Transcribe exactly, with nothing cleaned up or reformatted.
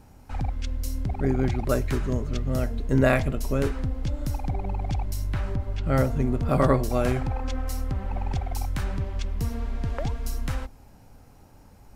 Reavers would like to go through. We're not gonna quit. Harnessing the power of life.